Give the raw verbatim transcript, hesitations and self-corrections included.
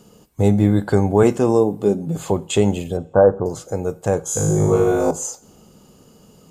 Maybe we can wait a little bit before changing the titles and the text anywhere else.